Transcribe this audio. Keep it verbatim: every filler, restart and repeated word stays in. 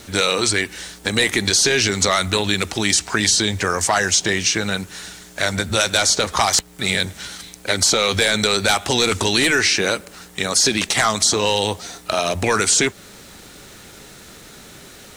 does. They they making decisions on building a police precinct or a fire station, and and that that stuff costs money, and and so then the, that political leadership, you know, city council, uh, board of super.